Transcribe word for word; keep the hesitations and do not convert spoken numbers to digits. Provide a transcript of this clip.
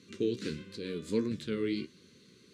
important uh, voluntary